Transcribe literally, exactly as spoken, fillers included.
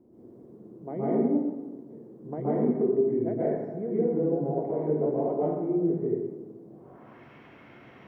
Mine, mine could be best. You know more about what you say.